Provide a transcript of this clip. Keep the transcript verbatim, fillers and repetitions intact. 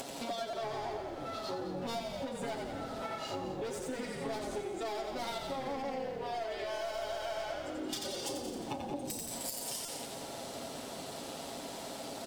My God, my possession, this sweet blessings are not over yet.